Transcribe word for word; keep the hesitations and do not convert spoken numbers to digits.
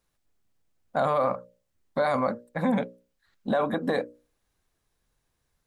اه، فاهمك. لا بجد.